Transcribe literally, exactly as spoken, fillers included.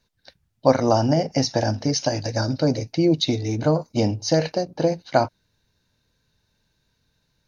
Por la ne-esperantistaj legantoj de tiu ĉi libro jen certe tre frapa.